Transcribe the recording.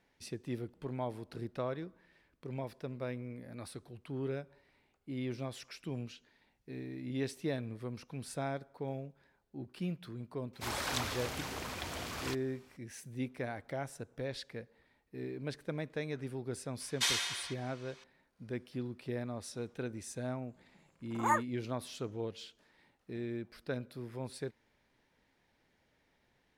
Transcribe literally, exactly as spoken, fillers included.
Iniciativa que promove o território, promove também a nossa cultura e os nossos costumes. E este ano vamos começar com o quinto encontro energético que se dedica à caça, pesca, mas que também tem a divulgação sempre associada daquilo que é a nossa tradição e, e os nossos sabores. Portanto, vão ser